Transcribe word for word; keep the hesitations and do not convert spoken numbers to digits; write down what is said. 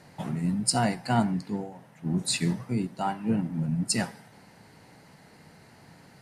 早年在干多足球会担任门将。